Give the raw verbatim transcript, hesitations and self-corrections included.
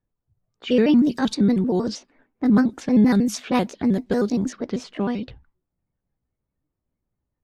During the Ottoman Wars, the monks and nuns fled and the buildings were destroyed.